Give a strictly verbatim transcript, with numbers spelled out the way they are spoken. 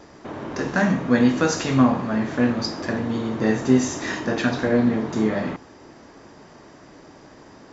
That time when it first came out, my friend was telling me there's this, the transparent milk tea, right?